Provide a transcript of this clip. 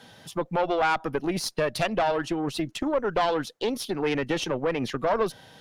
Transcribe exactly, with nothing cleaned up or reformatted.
Facebook mobile app of at least uh, ten dollars, you will receive two hundred dollars instantly in additional winnings, regardless